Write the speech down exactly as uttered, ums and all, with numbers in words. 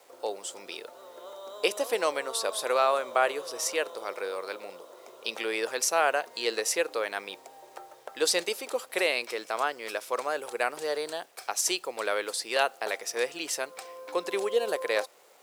o un zumbido. Este fenómeno se ha observado en varios desiertos alrededor del mundo, incluidos el Sahara y el desierto de Namib. Los científicos creen que el tamaño y la forma de los granos de arena, así como la velocidad a la que se deslizan, contribuyen a la creación